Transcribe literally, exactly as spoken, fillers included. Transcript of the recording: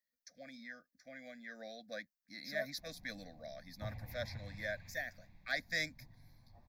twenty year, twenty-one year old, like, yeah, sure. he's supposed to be a little raw. He's not a professional yet. Exactly. I think